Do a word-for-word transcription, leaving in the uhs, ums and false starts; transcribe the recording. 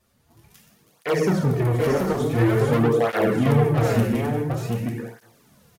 Estas últimas fuerzas construidas solo para la Unión Pacífica.